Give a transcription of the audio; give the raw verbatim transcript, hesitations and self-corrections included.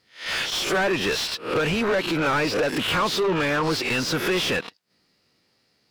strategist, but he recognized that the Council of Man was insufficient.